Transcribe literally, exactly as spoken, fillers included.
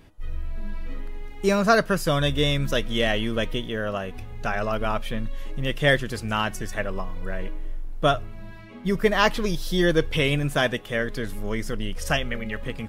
You know, inside of Persona games, like, yeah, you, like, get your, like, dialogue option, and your character just nods his head along, right? But you can actually hear the pain inside the character's voice or the excitement when you're picking